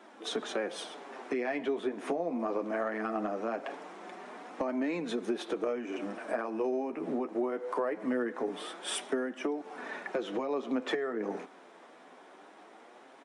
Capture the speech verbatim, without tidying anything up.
success. The angels inform Mother Mariana that by means of this devotion, our Lord would work great miracles, spiritual as well as material,